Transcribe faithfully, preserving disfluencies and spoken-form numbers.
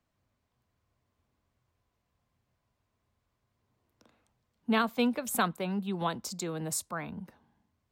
Now think of something you want to do in the spring.